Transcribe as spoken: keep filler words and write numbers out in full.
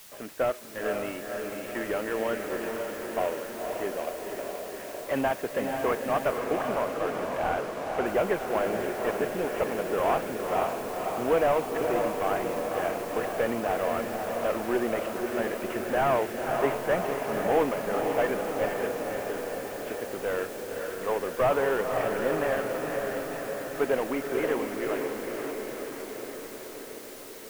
some stuff, and then the, the two younger ones were just followers. He was awesome. And that's the thing. So it's not that Pokemon cards are bad. For the youngest ones, if this isn't something that they're awesome about, what else could they be buying instead or spending that on? That really makes them excited, because now they spent it from the moment. They're excited to spend it. Just like with their, their older brother and coming in there. But then a week later when we were like,